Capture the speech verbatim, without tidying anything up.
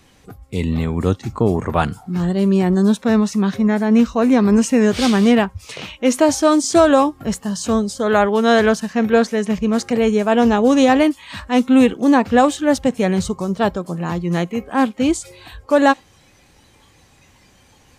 El neurótico urbano. Madre mía, no nos podemos imaginar a Annie Hall llamándose de otra manera. Estas son solo, estas son solo algunos de los ejemplos, les decimos, que le llevaron a Woody Allen a incluir una cláusula especial en su contrato con la United Artists, con la